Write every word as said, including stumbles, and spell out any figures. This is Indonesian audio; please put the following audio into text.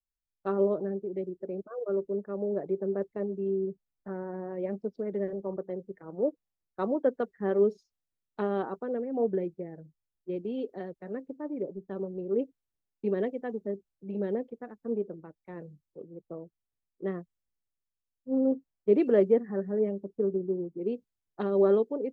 Kalau nanti udah diterima, walaupun kamu nggak ditempatkan di uh, yang sesuai dengan kompetensi kamu, kamu tetap harus uh, apa namanya mau belajar. Jadi uh, karena kita tidak bisa memilih di mana kita bisa di mana kita akan ditempatkan kayak gitu. Nah, hmm, jadi belajar hal-hal yang kecil dulu. Jadi uh, walaupun itu